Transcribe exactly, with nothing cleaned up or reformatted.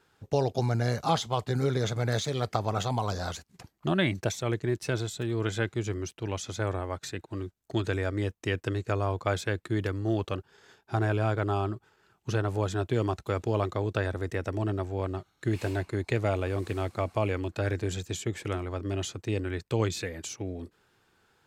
polku menee asfaltin yli ja se menee sillä tavalla, samalla jää sitten. No niin, tässä olikin itse asiassa juuri se kysymys tulossa seuraavaksi, kun kuuntelija miettii, että mikä laukaisee kyiden muuton. Hän oli aikanaan useina vuosina työmatkoja Puolan Utajärvi-tietä. Monena vuonna kyitä näkyi keväällä jonkin aikaa paljon, mutta erityisesti syksyllä olivat menossa tien yli toiseen suuntaan.